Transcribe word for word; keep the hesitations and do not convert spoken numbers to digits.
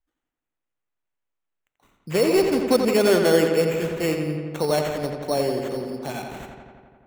Vegas has put together a very interesting collection of players over the past.